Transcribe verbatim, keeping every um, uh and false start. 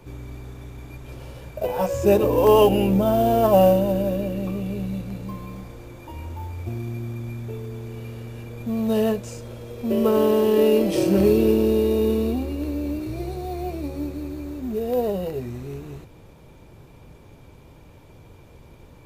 I said, oh my, that's my dream, yeah.